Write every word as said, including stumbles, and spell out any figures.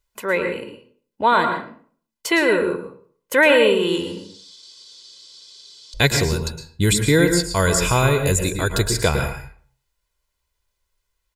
three. One, two, three. Excellent. Your spirits are as high as the Arctic sky.